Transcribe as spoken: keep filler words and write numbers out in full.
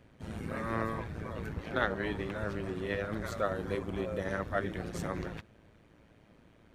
Um, not really, not really yet. I'm gonna start labeling it down probably during the summer.